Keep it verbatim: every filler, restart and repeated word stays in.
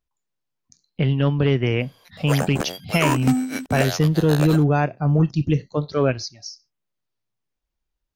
El nombre de Heinrich Heine para el centro dio lugar a múltiples controversias.